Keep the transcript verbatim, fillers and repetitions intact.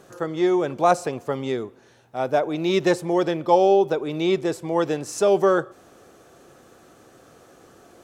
from you and blessing from you. Uh, that we need this more than gold, that we need this more than silver.